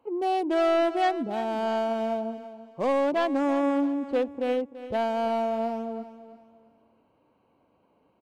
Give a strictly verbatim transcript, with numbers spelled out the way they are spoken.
né dove andare, ora non c'è fretta.